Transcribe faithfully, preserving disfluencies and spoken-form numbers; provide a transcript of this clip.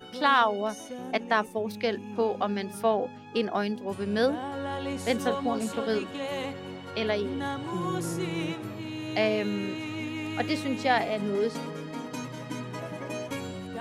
klar over, at der er forskel på, om man får en øjendråbe med benzalkoniumklorid eller ikke. Mm. Øhm, og det synes jeg er noget,